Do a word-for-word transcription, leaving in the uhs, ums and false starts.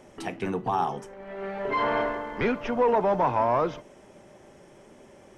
protecting the wild. Mutual of Omaha's